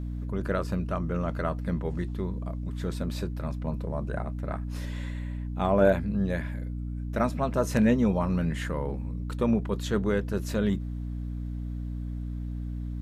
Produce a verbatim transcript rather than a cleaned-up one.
Kolikrát jsem tam byl na krátkém pobytu a učil jsem se transplantovat játra. Ale transplantace není one-man show. K tomu potřebujete celý